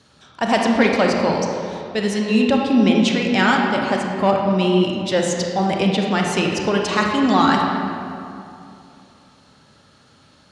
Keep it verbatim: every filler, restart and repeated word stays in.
I've had some pretty close calls, but there's a new documentary out that has got me just on the edge of my seat. It's called Attacking Life.